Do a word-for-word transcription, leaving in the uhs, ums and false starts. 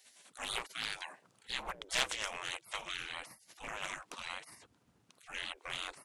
For your father, he would give you right the land for your place, for your grandfather.